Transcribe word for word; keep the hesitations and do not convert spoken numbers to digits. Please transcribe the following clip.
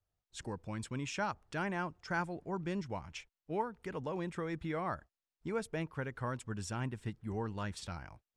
Score points when you shop, dine out, travel, or binge watch. Or get a low intro A P R. U S Bank credit cards were designed to fit your lifestyle.